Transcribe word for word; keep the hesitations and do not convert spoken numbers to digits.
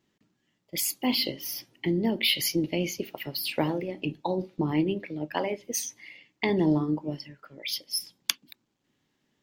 The species are noxious invasive of Australia in old mining localities and along watercourses.